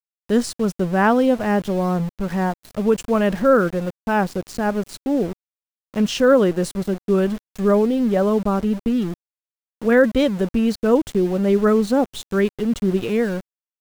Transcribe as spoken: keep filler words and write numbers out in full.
This was the Valley of Ajalon, perhaps, of which one had heard in the class at Sabbath school, and surely this was a good, droning, yellow-bodied bee. Where did the bees go to when they rose up straight into the air?